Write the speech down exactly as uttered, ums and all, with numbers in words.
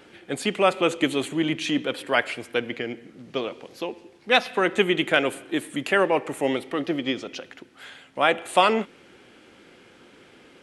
And C plus plus gives us really cheap abstractions that we can build up on. So yes, productivity kind of, if we care about performance, productivity is a check too, right? Fun.